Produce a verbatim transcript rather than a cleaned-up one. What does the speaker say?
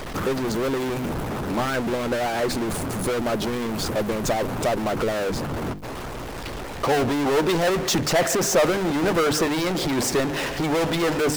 it was really mind-blowing that I actually fulfilled my dreams of being top, top of my class. Colby will be headed to Texas Southern University in Houston. He will be in the